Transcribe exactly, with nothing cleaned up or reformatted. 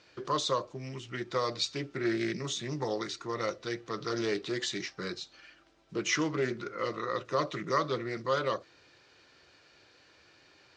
pasākumi mums bija tādi stipri, nu, simboliski, varētu teikt, par daļēji ķeksīšu pēc. Bet šobrīd ar, ar katru gadu ar vien vairāk